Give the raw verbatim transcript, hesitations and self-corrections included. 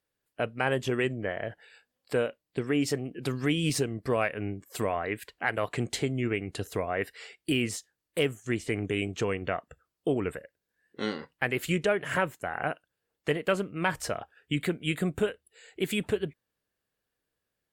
a manager in there that the reason the reason Brighton thrived and are continuing to thrive is everything being joined up, all of it. Mm. And if you don't have that, then it doesn't matter. You can you can put if you put the